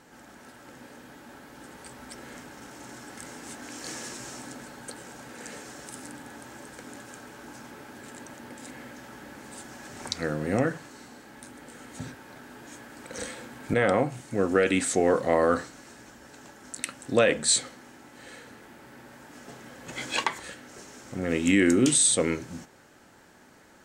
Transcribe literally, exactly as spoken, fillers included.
There we are. Now we're ready for our legs. I'm going to use some